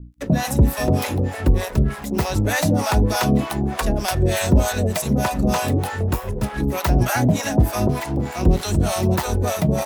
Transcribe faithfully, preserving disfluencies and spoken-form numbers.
Plenty for me, yeah. Too much pressure on my back. Share my bare money, team back on. You brought a Makina for me. I'm going to show, I'm going to go, go.